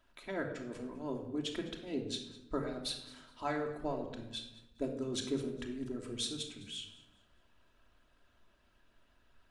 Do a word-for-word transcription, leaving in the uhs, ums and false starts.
character of her own, which contains, perhaps, higher qualities than those given to either of her sisters.